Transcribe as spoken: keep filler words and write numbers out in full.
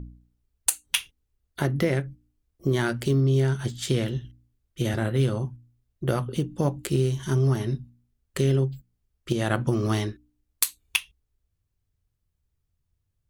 adek nyaki mia achiel piero ariyo dok ipoki ang'wen kelo piero abung'wen.